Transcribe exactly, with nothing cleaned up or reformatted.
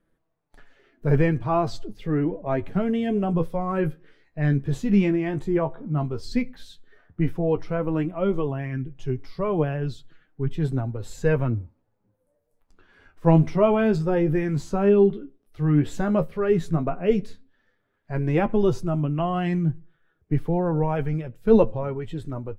They then passed through Iconium, number five, and Pisidian Antioch, number six, before travelling overland to Troas, which is number seven. From Troas they then sailed through Samothrace, number eight, and Neapolis, number nine, before arriving at Philippi, which is number